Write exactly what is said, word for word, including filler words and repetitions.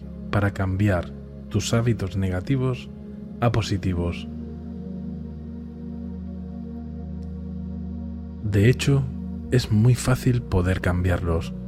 para cambiar tus hábitos negativos a positivos. De hecho, es muy fácil poder cambiarlos.